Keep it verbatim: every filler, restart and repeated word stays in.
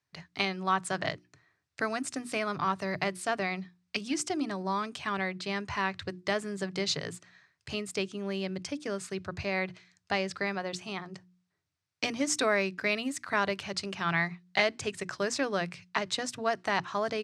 and lots of it. For Winston-Salem author Ed Southern, it used to mean a long counter jam-packed with dozens of dishes, painstakingly and meticulously prepared by his grandmother's hand. In his story, Granny's Crowded Kitchen Counter, Ed takes a closer look at just what that holiday